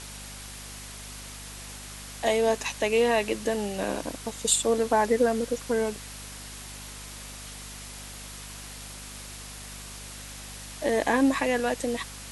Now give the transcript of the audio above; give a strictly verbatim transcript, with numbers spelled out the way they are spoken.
ايوه تحتاجيها جدا في الشغل بعدين لما تتخرجي. اهم حاجه الوقت ان